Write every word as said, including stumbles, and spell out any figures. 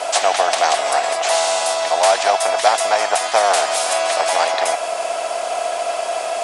Snowbird Mountain Range. The lodge opened about May the third of nineteen